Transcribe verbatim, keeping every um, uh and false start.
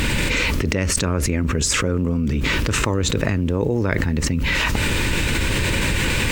the Death Stalls, the Emperor's Throne Room, the, the Forest of Endor, all that kind of thing.